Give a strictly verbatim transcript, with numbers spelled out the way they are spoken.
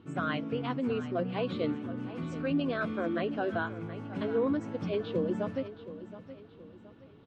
Side, the Avenue's location, screaming out for a makeover. Enormous potential is offered.